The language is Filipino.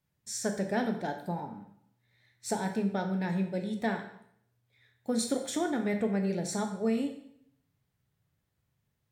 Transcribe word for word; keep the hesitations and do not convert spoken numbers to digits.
sa tagalog dot com. Sa ating pangunahing balita, konstruksyon ng Metro Manila Subway